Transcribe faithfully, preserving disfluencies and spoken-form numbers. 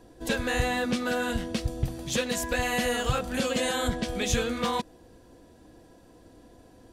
De même, je n'espère plus rien, mais je m'en